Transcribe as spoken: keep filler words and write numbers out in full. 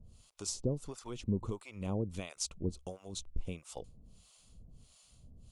The stealth with which Mukoki now advanced was almost painful.